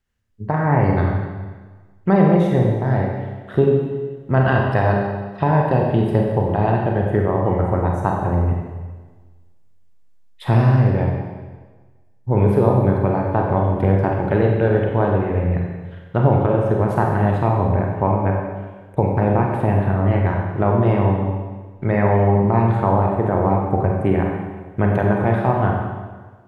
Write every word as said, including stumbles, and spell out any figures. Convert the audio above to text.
ใต้นะไม่ไม่เชิงใต้คือมันอาจจะถ้าจะพรีเซนต์ผมได้น่าจะเป็นฟีลว่าผมเป็นคนรักสัตว์อะไรเงี้ยใช่แบบผมรู้สึกว่าผมเป็นคนรักสัตว์พอผมเจอสัตว์ผมก็เล่นด้วยไปทั่วเลยอะไรเงี้ยแล้วผมก็รู้สึกว่าสัตว์น่าจะชอบผมด้วยเพราะว่าแบบผมไปบ้านแฟนครั้งแรกอะแล้วแมวแมวบ้านเขาอะที่แบบว่าปกติอะมันจะไม่ค่อยเข้าหา